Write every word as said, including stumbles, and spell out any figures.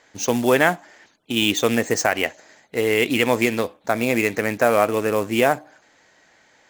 son buenas y son necesarias. Eh, iremos viendo también, evidentemente, a lo largo de los días